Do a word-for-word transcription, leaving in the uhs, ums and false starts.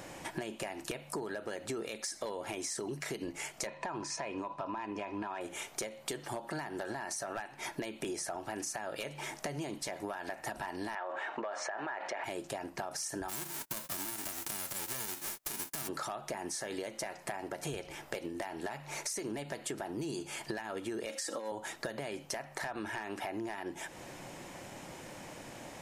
ในการเก็บกู้ระเบิด ยู เอ็กซ์ โอ ให้สูงขึ้นจะต้องใช้งบประมาณอย่างน้อย เจ็ดจุดหก ล้านดอลลาร์สหรัฐในปีสองพันยี่สิบเอ็ดแต่เนื่องจากว่ารัฐบาลลาวบ่สามารถจะให้การตอบสนองขอการช่วยเหลือจากต่างประเทศเป็นด้านหลักซึ่งในปัจจุบันนี้ลาว ยู เอ็กซ์ โอ ก็ได้จัดทำหางแผนงาน